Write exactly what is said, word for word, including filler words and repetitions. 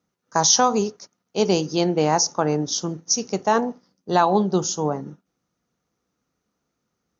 Khaxoggik ere jende askoren suntsiketan lagundu zuen.